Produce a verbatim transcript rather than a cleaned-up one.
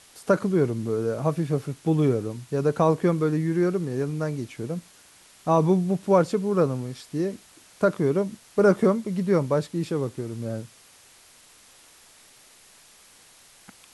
takılıyorum böyle hafif hafif buluyorum. Ya da kalkıyorum böyle yürüyorum ya yanından geçiyorum. Aa bu, bu parça buranınmış diye takıyorum. Bırakıyorum gidiyorum başka işe bakıyorum yani.